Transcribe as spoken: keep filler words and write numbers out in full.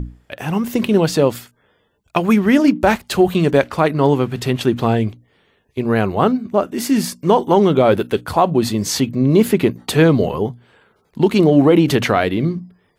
And I'm thinking to myself, are we really back talking about Clayton Oliver potentially playing in round one? Like, this is not long ago that the club was in significant turmoil, looking already to trade him.